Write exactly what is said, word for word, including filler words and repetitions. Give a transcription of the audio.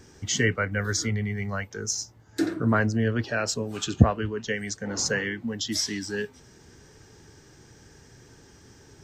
shape. I've never seen anything like this. Reminds me of a castle, which is probably what Jamie's going to say when she sees it.